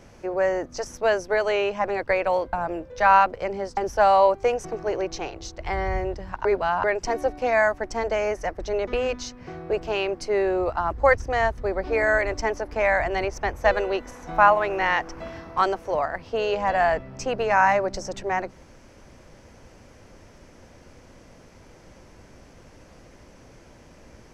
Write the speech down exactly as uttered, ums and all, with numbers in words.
He was just was really having a great old um, job in his, and so things completely changed. And we were in intensive care for ten days at Virginia Beach. We came to uh, Portsmouth. We were here in intensive care, and then he spent seven weeks following that on the floor. He had a T B I, which is a traumatic